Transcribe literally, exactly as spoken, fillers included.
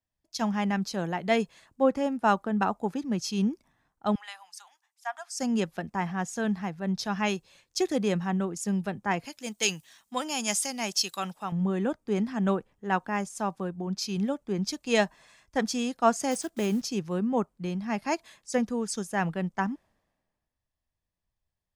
Trong hai năm trở lại đây, bồi thêm vào cơn bão covid mười chín. Ông Lê Hùng Dũng, Giám đốc Doanh nghiệp Vận tải Hà Sơn Hải Vân cho hay, trước thời điểm Hà Nội dừng vận tải khách liên tỉnh, mỗi ngày nhà xe này chỉ còn khoảng mười lốt tuyến Hà Nội, Lào Cai so với bốn mươi chín lốt tuyến trước kia. Thậm chí có xe xuất bến chỉ với một đến hai khách, doanh thu sụt giảm gần tám